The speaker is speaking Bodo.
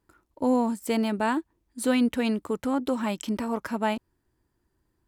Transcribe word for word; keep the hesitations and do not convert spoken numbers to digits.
अ' जेनेबा जइन थइनखौथ' दहाय खिन्थाहरखाबाय।